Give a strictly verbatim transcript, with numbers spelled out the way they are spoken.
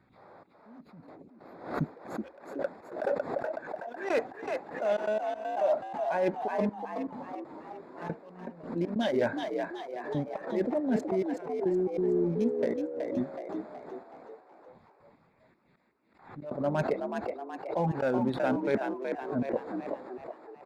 Tapi uh, iPhone iPhone lima ya, ya, ya, ya. Itu kan masih masih giga ya. Nggak pernah pakai, nggak pakai, oh nggak bisa Android, Android, Android.